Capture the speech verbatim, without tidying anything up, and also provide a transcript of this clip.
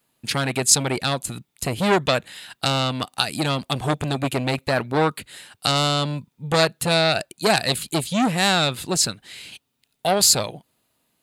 I'm trying to get somebody out to to here, but um, I, you know, I'm, I'm hoping that we can make that work. Um, but uh, yeah, if if you have, listen, also,